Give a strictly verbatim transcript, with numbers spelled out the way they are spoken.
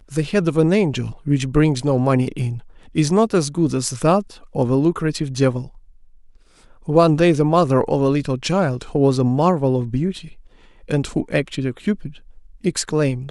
The head of an angel, which brings no money in, is not as good as that of a lucrative devil. One day the mother of a little child, who was a marvel of beauty, and who acted a Cupid, exclaimed,